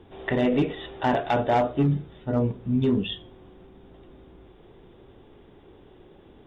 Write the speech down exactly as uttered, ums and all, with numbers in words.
Credits are adapted from Muse.